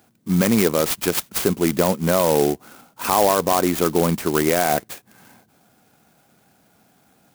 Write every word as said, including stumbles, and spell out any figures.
many of us just simply don't know how our bodies are going to react